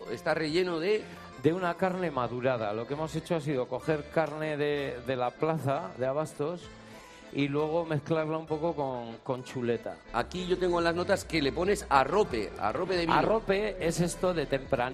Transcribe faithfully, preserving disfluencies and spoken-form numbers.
Está relleno de... De una carne madurada. Lo que hemos hecho ha sido coger carne de, de la plaza de Abastos y luego mezclarla un poco con, con chuleta. Aquí yo tengo en las notas que le pones arrope, arrope de vino. Arrope es esto de tempranillo.